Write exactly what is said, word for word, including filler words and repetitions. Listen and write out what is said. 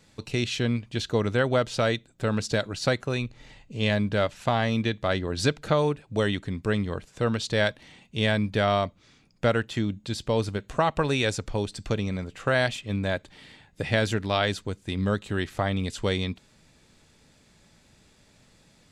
Application, just go to their website, Thermostat Recycling, and uh, find it by your zip code where you can bring your thermostat, and uh, better to dispose of it properly as opposed to putting it in the trash, in that the hazard lies with the mercury finding its way into